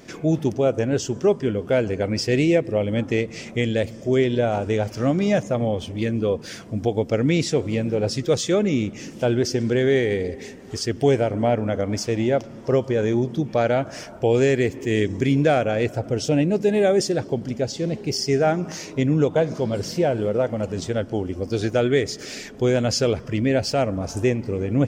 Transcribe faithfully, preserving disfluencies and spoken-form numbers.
UTU pueda tener su propio local de carnicería, probablemente en la escuela de gastronomía. Estamos viendo un poco permisos, viendo la situación y tal vez en breve se pueda armar una carnicería propia de UTU para poder este, brindar a estas personas y no tener a veces las complicaciones que se dan en un local comercial, ¿verdad?, con atención al público. Entonces tal vez puedan hacer las primeras armas dentro de nuestra